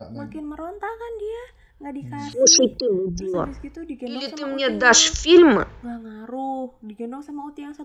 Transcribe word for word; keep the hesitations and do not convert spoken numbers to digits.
makin meronta kan dia, nggak dikasih. Terus habis gitu digendong sama Uti. Gak ngaruh, digendong sama Uti yang